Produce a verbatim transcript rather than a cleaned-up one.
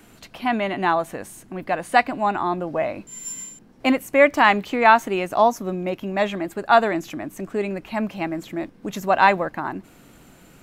to ChemIn analysis, and we've got a second one on the way. In its spare time, Curiosity has also been making measurements with other instruments, including the ChemCam instrument, which is what I work on.